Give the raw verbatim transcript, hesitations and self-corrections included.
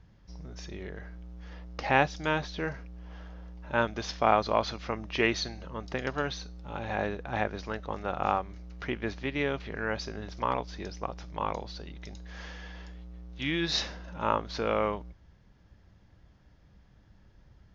let's see here, Taskmaster. Um, this file is also from Jason on Thingiverse. I had I have his link on the um, previous video if you're interested in his models. He has lots of models that you can use. Um, so